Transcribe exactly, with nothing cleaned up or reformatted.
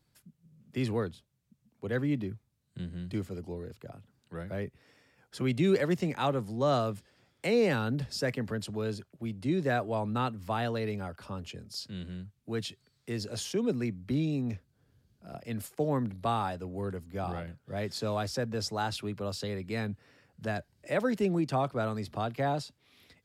these words, whatever you do, mm-hmm. do it for the glory of God. Right. Right. So we do everything out of love. And second principle is we do that while not violating our conscience, mm-hmm. which is assumedly being uh, informed by the Word of God, right. right? So I said this last week, but I'll say it again, that everything we talk about on these podcasts